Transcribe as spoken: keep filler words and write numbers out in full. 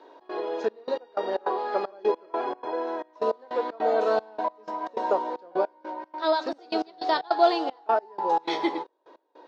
Senyumnya ke kamera, kamera YouTube. Senyumnya ke kamera TikTok, coba. Kalau aku senyumnya ke kakak boleh nggak? Oh iya boleh.